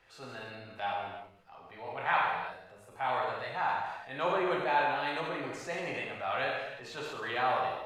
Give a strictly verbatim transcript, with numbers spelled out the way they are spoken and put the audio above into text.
So then that would, that would be what would happen. That's the power that they had. And nobody would bat an eye, nobody would say anything about it. It's just the reality.